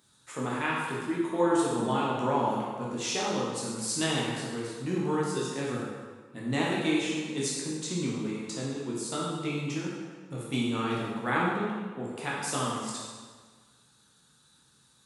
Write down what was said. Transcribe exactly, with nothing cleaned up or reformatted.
from a half to three quarters of a mile broad, but the shallows and the snags are as numerous as ever, and navigation is continually attended with some danger of being either grounded or capsized.